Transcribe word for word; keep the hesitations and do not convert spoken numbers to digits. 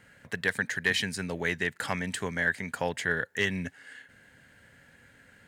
the different traditions and the way they've come into American culture in